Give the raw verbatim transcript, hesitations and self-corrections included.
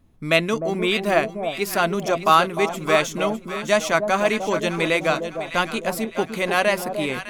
ਮੈਨੂੰ ਉਮੀਦ ਹੈ ਕਿ ਸਾਨੂੰ ਜਪਾਨ ਵਿੱਚ ਵੈਸ਼ਨੋ ਜਾਂ ਸ਼ਾਕਾਹਾਰੀ ਭੋਜਨ ਮਿਲੇਗਾ ਤਾਂ ਕਿ ਅਸੀਂ ਭੁੱਖੇ ਨਾ ਰਹਿ ਸਕੀਏ।